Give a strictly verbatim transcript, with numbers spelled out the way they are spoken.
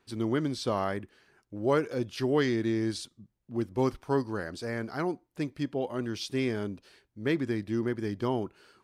and the women's side, what a joy it is with both programs. And I don't think people understand, maybe they do, maybe they don't,